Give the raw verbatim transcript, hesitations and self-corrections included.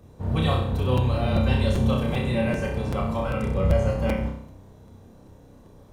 Hogyan tudom venni az utat, hogy mennyire rezeg közben a kamera, amikor vezetek?